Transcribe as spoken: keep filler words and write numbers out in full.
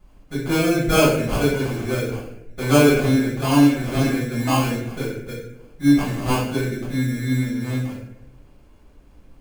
because it does accept it as a relatively acknowledged and the knowledge that you can process between you and the